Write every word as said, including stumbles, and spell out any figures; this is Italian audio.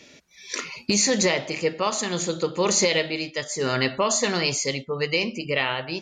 I soggetti che possono sottoporsi a riabilitazione possono essere ipovedenti gravi